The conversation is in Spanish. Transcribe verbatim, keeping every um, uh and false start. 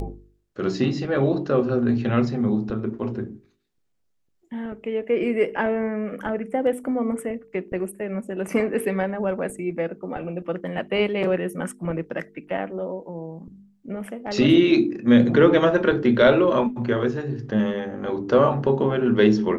Pero sí, sí me gusta, o sea, en general sí me gusta el deporte. Ah, ok, ok. Y de- am, ahorita ves como, no sé, que te guste, no sé, los fines de semana o algo así, ver como algún deporte en la tele, o eres más como de practicarlo, o no sé, algo así. Sí, me- creo que más de practicarlo, aunque a veces este, me gustaba un poco ver el béisbol.